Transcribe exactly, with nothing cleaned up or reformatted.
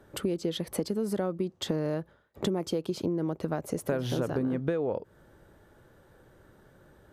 czujecie, że chcecie to zrobić, czy, czy macie jakieś inne motywacje z tym związane? Też, żeby nie było.